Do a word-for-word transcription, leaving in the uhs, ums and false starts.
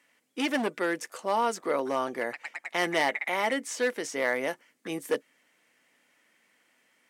Even the bird's claws grow longer, and that added surface area means that